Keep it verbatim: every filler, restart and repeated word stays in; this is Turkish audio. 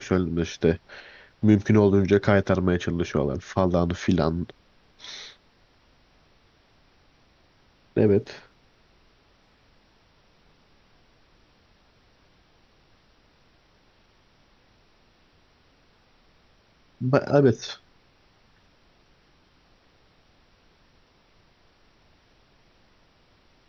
Şöyle işte mümkün olduğunca kaytarmaya çalışıyorlar falan filan. Evet. Ba- evet.